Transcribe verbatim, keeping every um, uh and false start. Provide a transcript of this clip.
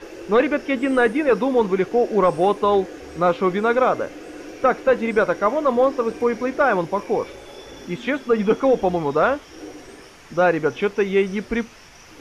Ну а, ребятки, один на один, я думаю, он бы легко уработал нашего Винограда. Так, кстати, ребята, кого на монстров из Poppy Playtime он похож? Исчезно ни до кого, по-моему, да? Да, ребят, что-то я не при...